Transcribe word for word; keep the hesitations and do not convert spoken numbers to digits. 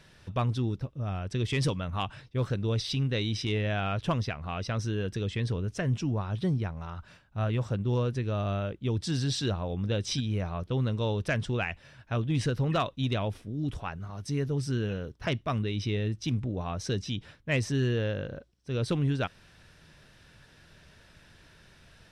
帮助呃这个选手们哈有很多新的一些、呃、创想哈，像是这个选手的赞助啊、认养啊，啊、呃、有很多这个有志之士啊，我们的企业啊都能够站出来，还有绿色通道、医疗服务团啊，这些都是太棒的一些进步啊设计，那也是这个寿明处长